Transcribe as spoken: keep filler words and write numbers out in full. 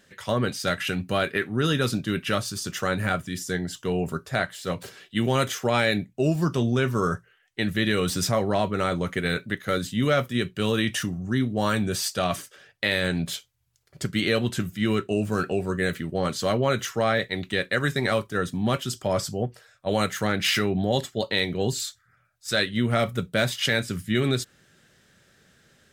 comment section, but it really doesn't do it justice to try and have these things go over text. So you want to try and over deliver in videos is how Rob and I look at it, because you have the ability to rewind this stuff and to be able to view it over and over again if you want. So I want to try and get everything out there as much as possible. I want to try and show multiple angles so that you have the best chance of viewing this